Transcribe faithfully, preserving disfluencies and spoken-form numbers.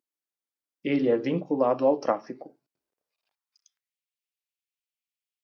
Ele é vinculado ao tráfico.